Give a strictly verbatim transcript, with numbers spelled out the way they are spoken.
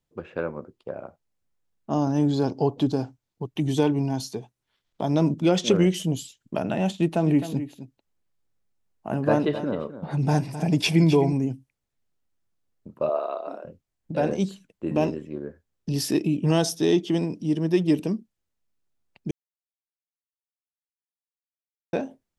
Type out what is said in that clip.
Başaramadık ya. Aa, ne güzel. ODTÜ'de. ODTÜ güzel bir üniversite. Benden yaşça Evet. büyüksünüz. Benden yaşça cidden büyüksün. Hani Kaç ben yaşına o? ben ben iki bin doğumluyum. Vay. Ben Evet. ilk ben Dediğiniz gibi. lise üniversiteye iki bin yirmide girdim.